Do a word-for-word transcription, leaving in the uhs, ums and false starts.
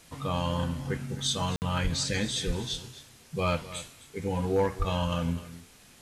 on QuickBooks Online Essentials, but it won't work on